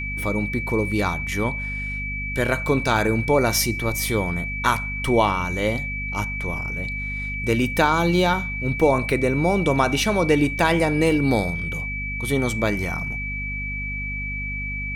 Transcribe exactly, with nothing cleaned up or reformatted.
fare un piccolo viaggio per raccontare un po' la situazione attuale, attuale dell'Italia, un po' anche del mondo, ma diciamo dell'Italia nel mondo, così non sbagliamo.